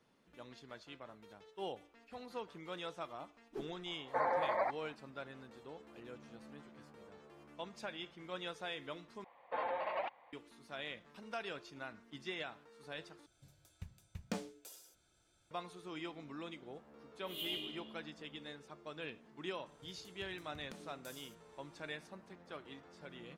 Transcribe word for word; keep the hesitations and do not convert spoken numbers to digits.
명심하시기 바랍니다. 또 평소 김건희 여사가 동훈이한테 무엇을 전달했는지도 알려주셨으면 좋겠습니다. 검찰이 김건희 여사의 명품 의혹 수사에 한 달여 지난 이제야 수사에 착수. 사방수수 의혹은 물론이고 국정 개입 의혹까지 제기된 사건을 무려 이십여일 만에 수사한다니 검찰의 선택적 일처리에